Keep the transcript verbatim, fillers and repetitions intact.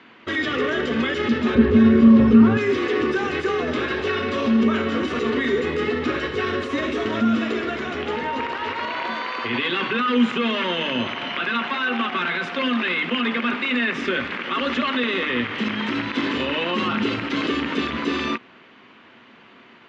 Ed el aplauso de la palma para Gastón y Mónica Martínez. Vamos, Johnny. Oh.